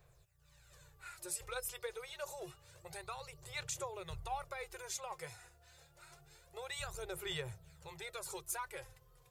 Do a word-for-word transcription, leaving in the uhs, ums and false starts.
Da sind plötzlich Beduinen gekommen und haben alle Tiere gestohlen und die Arbeiter erschlagen. Nur ich konnte fliehen, um dir das zu sagen.